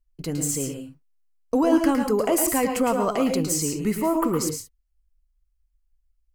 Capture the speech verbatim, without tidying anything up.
Agency. Welcome to Sky Travel Agency before Christmas.